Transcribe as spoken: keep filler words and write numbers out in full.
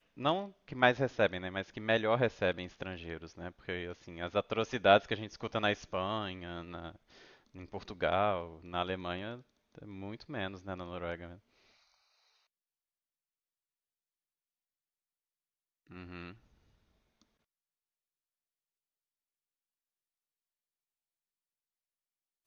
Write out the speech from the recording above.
Não que mais recebem, né, mas que melhor recebem estrangeiros, né? Porque assim, as atrocidades que a gente escuta na Espanha, na, em Portugal, na Alemanha, é muito menos, né, na Noruega mesmo. Uhum.